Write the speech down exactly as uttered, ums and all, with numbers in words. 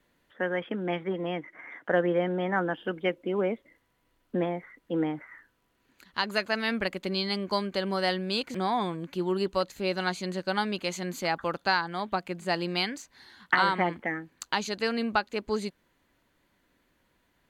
produeixin més diners, però evidentment el nostre objectiu és més i més. Exactament, perquè tenint en compte el model mixt, no? On qui vulgui pot fer donacions econòmiques sense aportar, no? Paquets d'aliments. Exacte. Um, això té un impacte positiu.